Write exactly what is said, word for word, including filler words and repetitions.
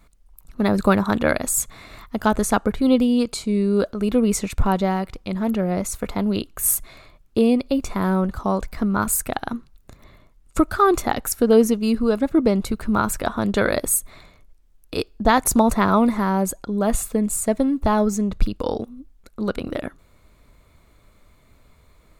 when I was going to Honduras. I got this opportunity to lead a research project in Honduras for ten weeks in a town called Camasca. For context, for those of you who have never been to Camasca, Honduras, it, that small town has less than seven thousand people living there.